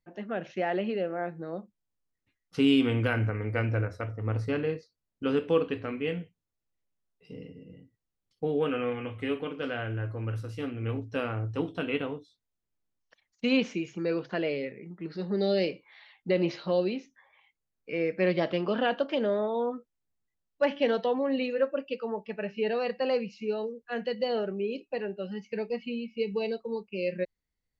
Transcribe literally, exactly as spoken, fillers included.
artes marciales y demás, ¿no? Sí, me encantan, me encantan las artes marciales, los deportes también. Eh, uh, bueno, no- nos quedó corta la, la conversación. Me gusta, ¿te gusta leer a vos? Sí, sí, sí me gusta leer. Incluso es uno de, de mis hobbies. Eh, pero ya tengo rato que no, pues que no tomo un libro porque como que prefiero ver televisión antes de dormir, pero entonces creo que sí, sí es bueno como que